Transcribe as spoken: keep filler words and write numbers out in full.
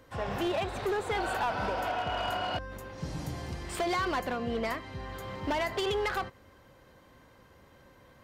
Sa V-Exclusives Update. Salamat, Romina. Manatiling nakap...